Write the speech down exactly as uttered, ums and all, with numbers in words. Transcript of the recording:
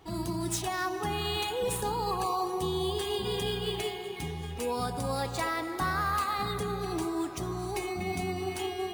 不蔷薇送你，朵朵占满